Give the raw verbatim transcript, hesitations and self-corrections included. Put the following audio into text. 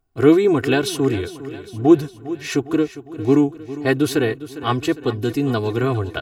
रवी म्हटल्यार सूर्य, बुध, शुक्र, गुरू हे दुसरे, आमचे पद्दतीन नवग्रह म्हणटात.